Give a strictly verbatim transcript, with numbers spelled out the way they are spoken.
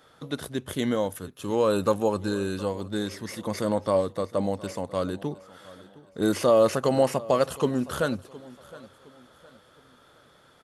d'être déprimé en fait, tu vois, et d'avoir des, genre, des soucis concernant ta, ta, ta montée mentale et tout. Et ça, ça commence à paraître comme une trend.